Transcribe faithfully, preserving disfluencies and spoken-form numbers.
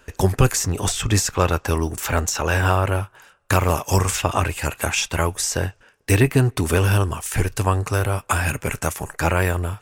Komplexní osudy skladatelů Franze Lehára, Karla Orfa a Richarda Strause, dirigentů Wilhelma Furtwänglera a Herberta von Karajana,